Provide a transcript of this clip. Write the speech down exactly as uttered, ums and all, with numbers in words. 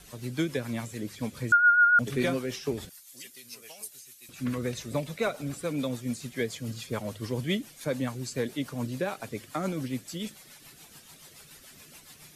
Lors des deux dernières élections présidentielles. C'était une mauvaise chose. C'était une mauvaise chose. Une mauvaise chose. En tout cas, nous sommes dans une situation différente aujourd'hui. Fabien Roussel est candidat avec un objectif,